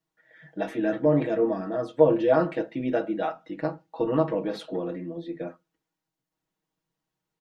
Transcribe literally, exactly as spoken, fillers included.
La Filarmonica Romana svolge anche attività didattica, con una propria scuola di musica.